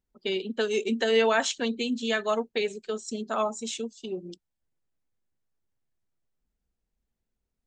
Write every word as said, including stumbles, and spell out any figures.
Porque, então, eu- então eu acho que eu entendi agora o peso que eu sinto ao assistir o filme.